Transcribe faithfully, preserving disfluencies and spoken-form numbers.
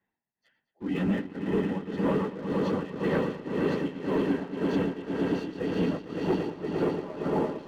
Kui energiaturumoodusi vaadata, siis on neid tegevusprotsessi ligikaudu ühe protsendi, siis ei hinnatud kogu või tõuga.